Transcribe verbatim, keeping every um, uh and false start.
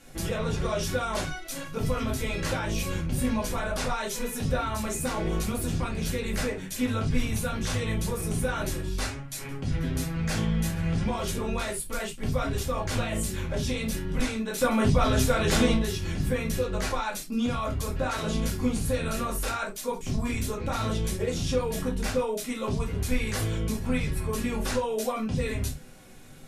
E elas gostam da forma que encaixo, de cima para baixo. Essas damas são nossas pancas, querem ver que labis a mexer em vossas andas. Mostra um S para as privadas topless. A gente brinda, tamo as balas, caras lindas. Vem toda parte, New York ou Dallas. Conhecer a nossa arte, copos, weed ou talas. Este show que te dou, killer with the beat. No cribs com new flow a meterem